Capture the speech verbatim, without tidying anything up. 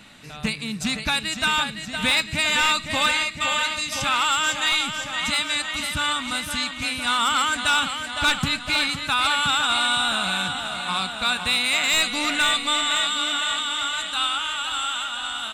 ते इंज करदा वेखया कोई बादशाह नहीं जिवें तुसा मसीकियां दा कट कीता आका दे गुलामां